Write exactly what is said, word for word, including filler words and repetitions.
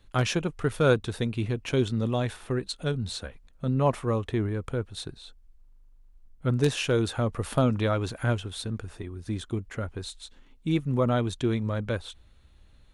I should have preferred to think he had chosen the life for its own sake, and not for ulterior purposes. And this shows how profoundly I was out of sympathy with these good Trappists, even when I was doing my best